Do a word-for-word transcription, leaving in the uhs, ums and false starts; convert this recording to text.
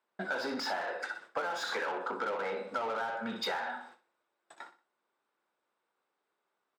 És incert, però es creu que prové de l'edat mitjana.